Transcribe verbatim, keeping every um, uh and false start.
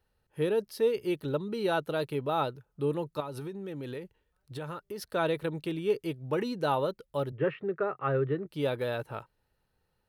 हेरत से एक लंबी यात्रा के बाद दोनों काज़विन में मिले, जहाँ इस कार्यक्रम के लिए एक बड़ी दावत और जश्न का आयोजन किया गया था।